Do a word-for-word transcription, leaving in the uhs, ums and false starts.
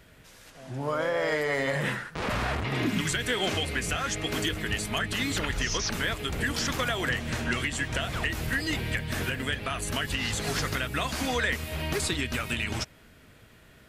Ouais. Nous interrompons ce message pour vous dire que les Smarties ont été recouverts de pur chocolat au lait. Le résultat est unique. La nouvelle barre Smarties au chocolat blanc ou au lait. Essayez de garder les rouges.